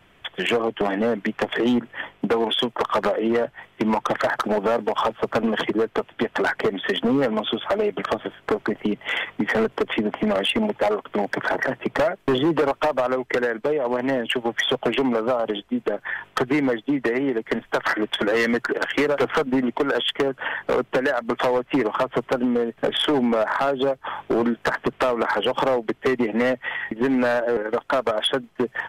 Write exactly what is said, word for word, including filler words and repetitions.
جهد وعناية بتفعيل دور السلطة القضائية في مكافحة المضاربة، وخاصة من خلال تطبيق الأحكام السجنية المنصوص عليه بالفصل ستة وثلاثين لسنة ألفين واثنين وعشرين متعلق بمكافحة الاحتكار. تجديد الرقابة على وكلاء البيع، وهنا نشوفوا في سوق الجملة ظاهرة جديدة قديمة جديدة هي لكن استفحلت في الأيامات الأخيرة، تصدي لكل أشكال التلاعب بالفواتير، وخاصة السوم حاجة وتحت الطاولة حاجة أخرى، وبالتالي هنا لازمنا رقابة أشد